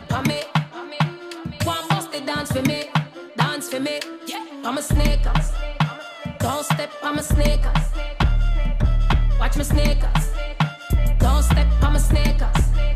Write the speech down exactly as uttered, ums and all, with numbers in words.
for me. One bust the dance for me, dance for me. I'm a sneakers, don't step on my sneakers. Watch my sneakers, don't step on my sneakers.